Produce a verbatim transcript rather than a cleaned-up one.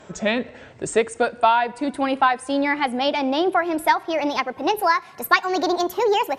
The six foot five, two twenty-five senior has made a name for himself here in the Upper Peninsula, despite only getting in two years with